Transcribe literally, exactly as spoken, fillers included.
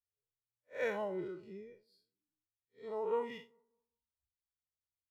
Stay home, you kids. You know, don't eat.